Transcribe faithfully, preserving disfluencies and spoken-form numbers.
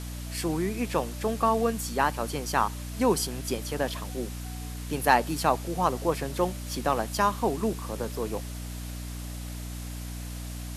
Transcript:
属于一种中高温挤压条件下釉形剪切的产物，并在地壳固化的过程中起到了加厚入壳的作用。